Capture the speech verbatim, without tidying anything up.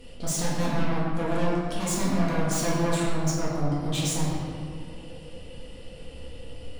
Just at that moment, the little casement window of Sylvia's room was opened, and she said,